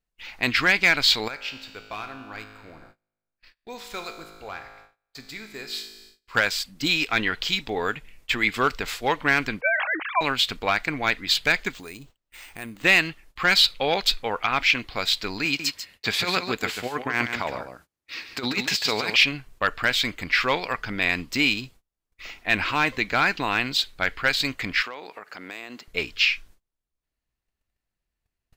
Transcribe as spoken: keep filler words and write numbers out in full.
and drag out a selection to the bottom right corner. We'll fill it with black. To do this, press D on your keyboard to revert the foreground and colors to black and white respectively, and then press Alt or Option plus Delete to fill it with the foreground color. Delete the selection by pressing Control or Command D, and hide the guidelines by pressing Control or Command H.